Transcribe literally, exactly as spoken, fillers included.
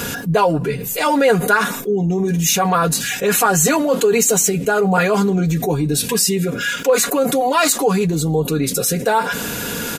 da Uber é aumentar o número de chamados, é fazer o motorista aceitar o maior número de corridas possível, pois quanto mais corridas o motorista aceitar,